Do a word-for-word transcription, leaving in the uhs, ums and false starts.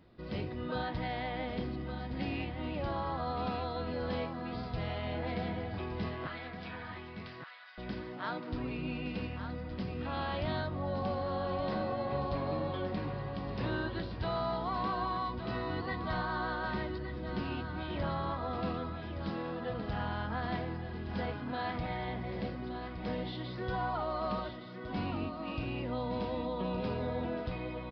Take my hand, lead me on, make me stand. I am tired, I'm weak, I am worn. Through the storm, through the night, lead me on to the light. Take my hand, precious Lord, lead me home.